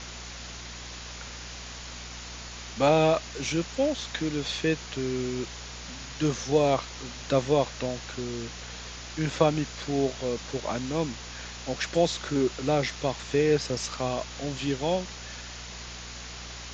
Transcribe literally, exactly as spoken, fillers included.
Bah, je pense que le fait euh, de voir, d'avoir donc euh, une famille pour, euh, pour un homme, donc je pense que l'âge parfait, ça sera environ